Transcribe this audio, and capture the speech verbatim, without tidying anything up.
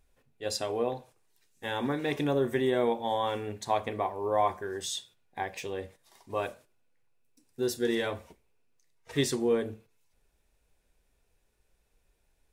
Yes, I will. And I might make another video on talking about rockers, actually. But this video, piece of wood.